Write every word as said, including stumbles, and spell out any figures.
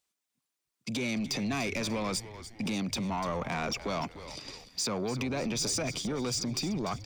the game tonight as well as the game tomorrow as well. So we'll do that in just a sec. You're listening to Locked